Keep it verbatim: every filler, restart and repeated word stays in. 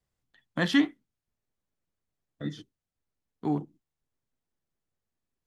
ماشي. ماشي. قول.